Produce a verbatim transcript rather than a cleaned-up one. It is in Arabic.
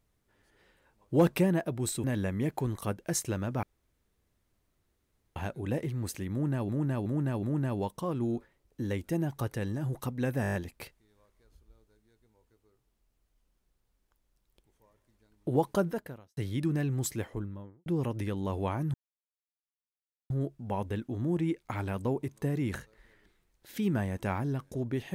وكان أبو سفيان لم يكن قد أسلم بعد. هؤلاء المسلمون ومون ومون ومون وقالوا ليتنا قتلناه قبل ذلك. وقد ذكر سيدنا المصلح الموعود رضي الله عنه بعض الأمور على ضوء التاريخ فيما يتعلق بحفظ